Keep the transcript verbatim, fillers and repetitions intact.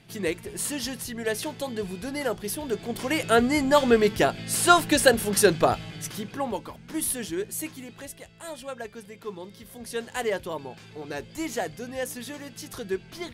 Kinect, ce jeu de simulation tente de vous donner l'impression de contrôler un énorme mecha, sauf que ça ne fonctionne pas. Ce qui plombe encore plus ce jeu, c'est qu'il est presque injouable à cause des commandes qui fonctionnent aléatoirement. On a déjà donné à ce jeu le titre de pire